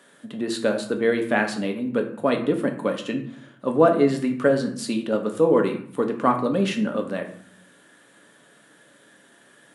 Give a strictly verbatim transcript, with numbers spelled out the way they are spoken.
to discuss the very fascinating but quite different question of what is the present seat of authority for the proclamation of that